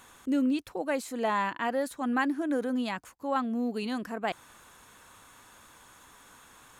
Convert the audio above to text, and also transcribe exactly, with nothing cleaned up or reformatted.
नोंनि थगायसुला आरो सन्मान होनो रोङै आखुखौ आं मुगैनो ओंखारबाय!